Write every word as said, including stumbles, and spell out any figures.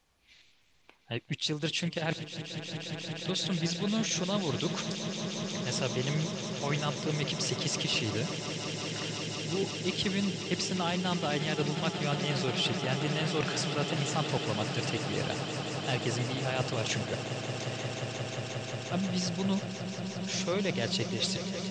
Yani üç yıldır çünkü her dostum biz bunu şuna vurduk. Mesela benim oynattığım ekip sekiz kişiydi. Bu ekibin hepsini aynı anda aynı yerde bulmak dünyanın en zor şey. Yani en zor kısmı zaten insan toplamaktır tek bir yere. Herkesin bir hayatı var çünkü. Ama biz bunu şöyle gerçekleştirdik.